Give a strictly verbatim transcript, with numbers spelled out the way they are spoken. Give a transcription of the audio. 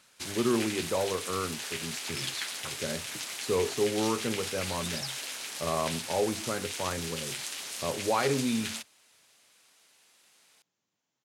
literally a dollar earned for these teams. Okay, so so we're working with them on that. Um, always trying to find ways. Uh, why do we